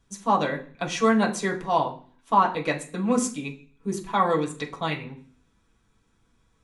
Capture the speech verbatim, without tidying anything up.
His father, Ashur-natsir-pal, fought against the Muski, whose power was declining.